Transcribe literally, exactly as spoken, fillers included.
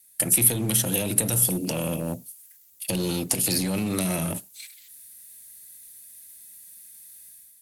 كان في فيلم شغال كده في ال- في التلفزيون، آه،